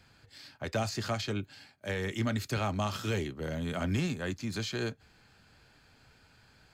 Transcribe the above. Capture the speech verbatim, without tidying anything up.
הייתה שיחה של אמא נפטרה, מה אחרי? ואני הייתי זה ש...